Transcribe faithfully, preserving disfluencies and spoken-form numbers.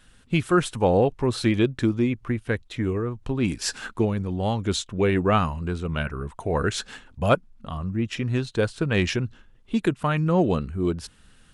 He first of all proceeded to the prefecture of police, going the longest way round as a matter of course, but on reaching his destination he could find no one who had